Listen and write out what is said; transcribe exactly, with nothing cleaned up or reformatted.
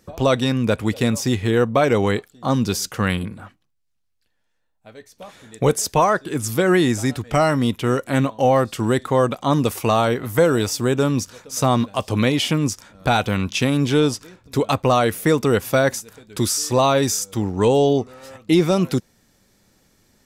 plugin that we can see here, by the way, on the screen. With Spark, it's very easy to parameter and or to record on the fly various rhythms, some automations, pattern changes, to apply filter effects, to slice, to roll, even to